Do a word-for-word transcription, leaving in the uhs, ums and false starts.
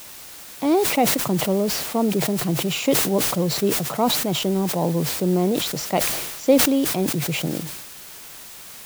Air traffic controllers from different countries should work closely across national borders to manage the skies safely and efficiently.